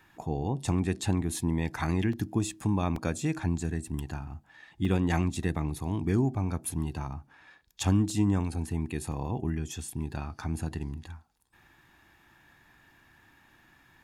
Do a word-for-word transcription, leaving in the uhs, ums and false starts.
정재찬 교수님의 강의를 듣고 싶은 마음까지 간절해집니다. 이런 양질의 방송 매우 반갑습니다. 전진영 선생님께서 올려주셨습니다. 감사드립니다.